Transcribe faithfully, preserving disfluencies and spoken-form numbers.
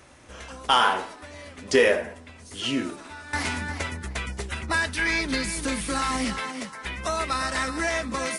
I dare you. My dream is to fly over the rainbows.